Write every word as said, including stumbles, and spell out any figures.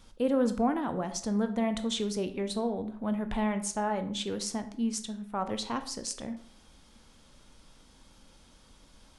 Ada was born out west and lived there until she was eight years old, when her parents died and she was sent east to her father's half-sister.